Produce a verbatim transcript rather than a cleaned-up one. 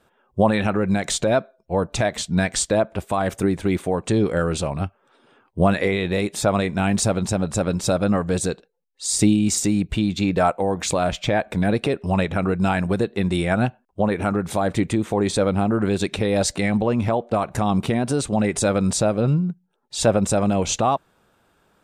one eight hundred next step or text next step to five three three four two, Arizona. one eight eight eight, seven eight nine, seven seven seven seven or visit ccpg.org slash chat, Connecticut. one eight hundred nine with it, Indiana. one eight hundred five two two four seven zero zero. Visit k s gambling help dot com, Kansas. one eight seven seven, seven seven zero, stop.